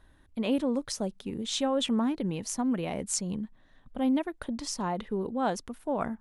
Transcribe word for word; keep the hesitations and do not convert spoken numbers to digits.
And Ada looks like you. She always reminded me of somebody I had seen, but I never could decide who it was before.